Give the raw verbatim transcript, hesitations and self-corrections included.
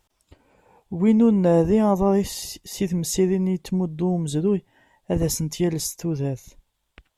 Win ur neɛdi aḍar-is si temsirin i yettmuddu umezruy, ad asent-yales tudert.